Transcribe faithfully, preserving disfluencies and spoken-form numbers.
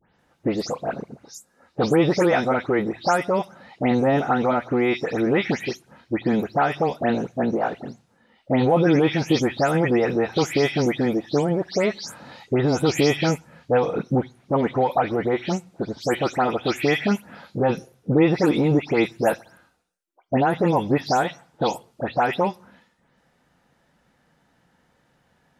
physical elements. So basically I'm going to create this title, and then I'm going to create a relationship between the title and, and the item. And what the relationship is telling me, the, the association between these two in this case, is an association that we normally call aggregation. So it's a special kind of association that basically indicates that an item of this type, so a title,